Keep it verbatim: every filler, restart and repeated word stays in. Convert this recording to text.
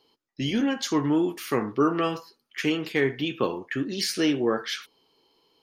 The units were moved from Bournemouth Traincare Depot to Eastleigh Works.